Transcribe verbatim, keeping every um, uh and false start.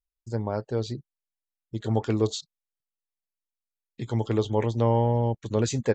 de mate o así, y como que los, y como que los morros no, pues no les interesa